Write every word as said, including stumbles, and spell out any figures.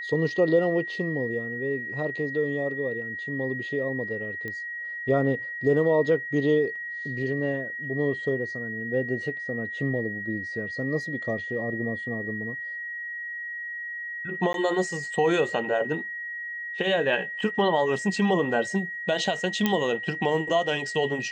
Sonuçta Lenovo Çin malı yani ve herkeste ön yargı var yani Çin malı bir şey alma der herkes. Yani Lenovo alacak biri birine bunu söylesen hani ve desek ki sana Çin malı bu bilgisayar. Sen nasıl bir karşı argüman sunardın buna? Türk malından nasıl soğuyorsan derdim. Şey yani, yani Türk malı mı alırsın, Çin malı mı dersin? Ben şahsen Çin malı alırım. Türk malının daha dayanıksız olduğunu düşünüyorum.